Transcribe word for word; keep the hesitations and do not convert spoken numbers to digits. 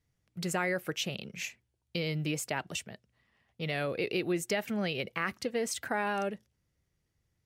desire for change in the establishment. You know, it, it was definitely an activist crowd.